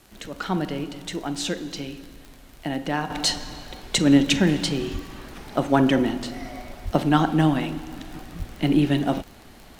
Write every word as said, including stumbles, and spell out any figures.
to accommodate to uncertainty, and adapt to an eternity of wonderment, of not knowing, and even of